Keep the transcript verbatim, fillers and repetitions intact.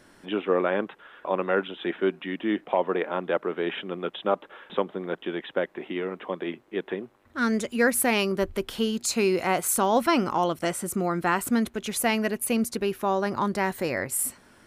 just reliant on emergency food due to poverty and deprivation, and it's not something that you'd expect to hear in twenty eighteen. And you're saying that the key to uh, solving all of this is more investment, but you're saying that it seems to be falling on deaf ears.